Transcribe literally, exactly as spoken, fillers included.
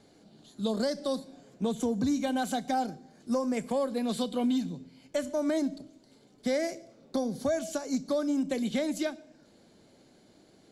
Los retos nos obligan a sacar lo mejor de nosotros mismos. Es momento que con fuerza y con inteligencia